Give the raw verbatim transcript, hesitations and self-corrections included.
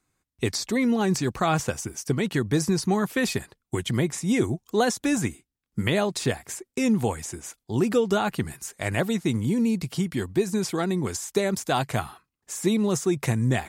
It streamlines your processes to make your business more efficient, which makes you less busy. Mail checks, invoices, legal documents, and everything you need to keep your business running with Stamps dot com. Seamlessly connect